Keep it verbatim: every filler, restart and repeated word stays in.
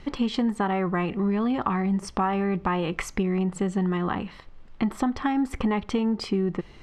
Meditations that I write really are inspired by experiences in my life, and sometimes connecting to the